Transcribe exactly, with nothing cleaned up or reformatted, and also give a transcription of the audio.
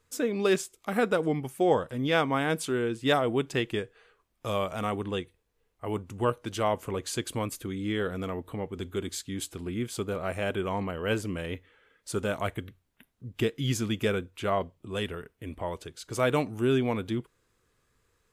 same list. I had that one before. And yeah, my answer is, yeah, I would take it. Uh, and I would like, I would work the job for like six months to a year. And then I would come up with a good excuse to leave so that I had it on my resume so that I could get easily get a job later in politics. Because I don't really want to do